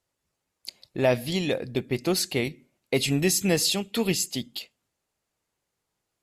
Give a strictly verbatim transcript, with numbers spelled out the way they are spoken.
La ville de Petoskey est une destination touristique.